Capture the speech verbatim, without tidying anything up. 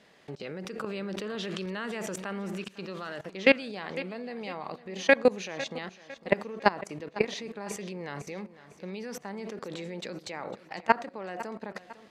My tylko wiemy tyle, że gimnazja zostaną zlikwidowane. Jeżeli ja nie będę miała od pierwszego września rekrutacji do pierwszej klasy gimnazjum, to mi zostanie tylko dziewięć oddziałów. Etaty polecą praktycznie